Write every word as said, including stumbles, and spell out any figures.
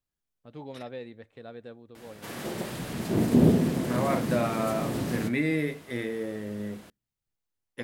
Ma tu come la vedi? Perché l'avete avuto voi? Ma guarda, per me è,